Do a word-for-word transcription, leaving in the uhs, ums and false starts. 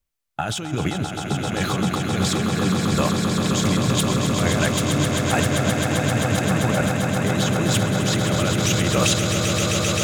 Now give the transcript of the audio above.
Has oído bien. La mejor conversión del mundo. Los clientes pueden pagar aquí. Hay, hay, hay, hay, hay, eso es música para tus oídos.